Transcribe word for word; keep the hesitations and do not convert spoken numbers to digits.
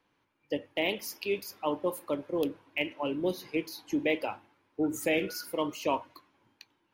The tank skids out of control and almost hits Chewbacca, who faints from shock.